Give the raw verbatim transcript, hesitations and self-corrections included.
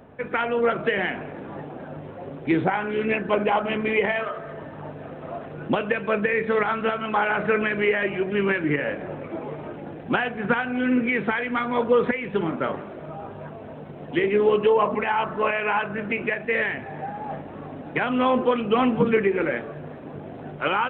ताल्लुक रखते हैं। किसान यूनियन पंजाब में भी है, मध्य प्रदेश और आंध्र में, महाराष्ट्र में भी है, यूपी में भी है। मैं किसान यूनियन की सारी मांगों को सही समझता हूँ, लेकिन वो जो अपने आप को है राजनीति कहते हैं कि हम नॉन पॉलिटिकल है,